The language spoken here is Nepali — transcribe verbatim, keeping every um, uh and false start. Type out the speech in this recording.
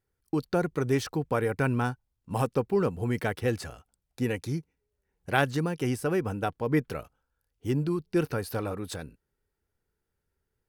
उत्तर प्रदेशको पर्यटनमा महत्त्वपूर्ण भूमिका खेल्छ किनकि राज्यमा केही सबैभन्दा पवित्र हिन्दू तीर्थस्थलहरू छन्।